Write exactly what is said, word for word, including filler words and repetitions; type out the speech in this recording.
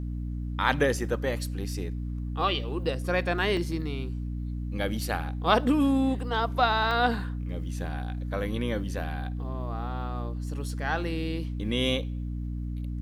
Ada sih tapi eksplisit. Oh ya udah, straighten aja di sini. Nggak bisa. Waduh, kenapa? Nggak bisa. Kalau yang ini nggak bisa. Oh wow, seru sekali. Ini